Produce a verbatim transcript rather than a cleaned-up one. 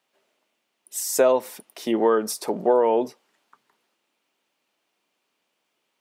self keywords to world.